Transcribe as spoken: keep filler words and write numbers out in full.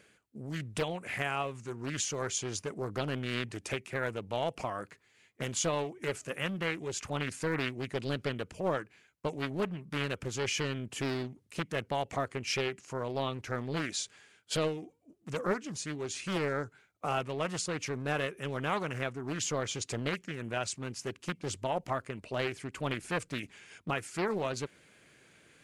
we don't have the resources that we're going to need to take care of the ballpark. And so if the end date was twenty thirty, we could limp into port, but we wouldn't be in a position to keep that ballpark in shape for a long-term lease. So the urgency was here. Uh, the legislature met it, and we're now going to have the resources to make the investments that keep this ballpark in play through twenty fifty. My fear was if